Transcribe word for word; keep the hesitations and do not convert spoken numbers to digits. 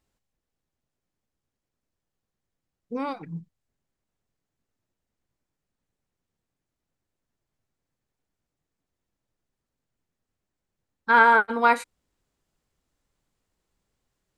Hum, ah, não acho.